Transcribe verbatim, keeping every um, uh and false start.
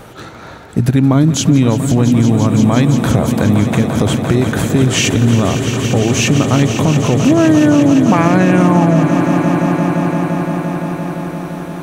It reminds me of when you are in Minecraft and you get those big fish in the ocean icon go